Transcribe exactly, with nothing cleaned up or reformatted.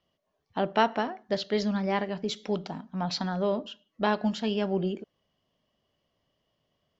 El Papa, després d'una llarga disputa amb els senadors, va aconseguir abolir-la.